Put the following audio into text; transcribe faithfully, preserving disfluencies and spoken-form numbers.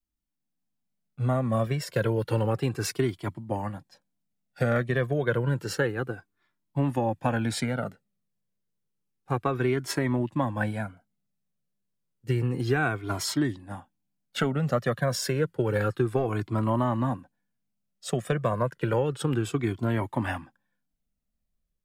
Mamma viskade åt honom att inte skrika på barnet. Högre vågade hon inte säga det. Hon var paralyserad. Pappa vred sig mot mamma igen. Din jävla slyna. Tror du inte att jag kan se på dig att du varit med någon annan? Så förbannat glad som du såg ut när jag kom hem.